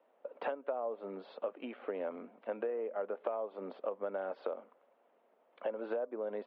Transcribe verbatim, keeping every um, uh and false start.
ten thousands of Ephraim, and they are the thousands of Manasseh. And of Zebulun he